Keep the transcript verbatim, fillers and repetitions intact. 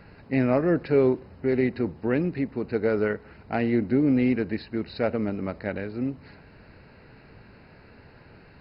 In order to really to bring people together, and you do need a dispute settlement mechanism,